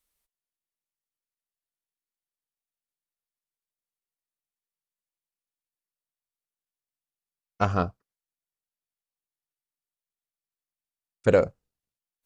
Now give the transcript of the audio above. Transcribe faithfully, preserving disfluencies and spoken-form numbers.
Ajá. Pero